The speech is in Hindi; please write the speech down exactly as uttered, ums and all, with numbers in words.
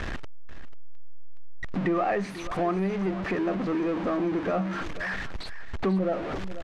डिवाइस फोन में ही खेलना पसंद करता हूँ बेटा। तुम